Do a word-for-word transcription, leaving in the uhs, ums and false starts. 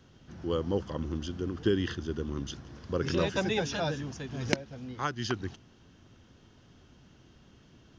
وموقع مهم جدا وتاريخ زاد مهم جدا. بارك الله فيك. عادي جدا.